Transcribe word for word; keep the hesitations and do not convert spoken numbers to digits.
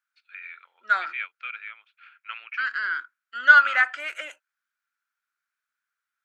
eh, o no. Sí, sí, autores, digamos, no mucho. Mm-mm. No, mira que... Eh...